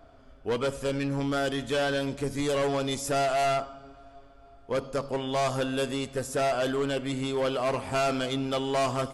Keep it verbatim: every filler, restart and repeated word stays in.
وبث منهما رجالا كثيرا ونساء واتقوا الله الذي تساءلون به والأرحام إن الله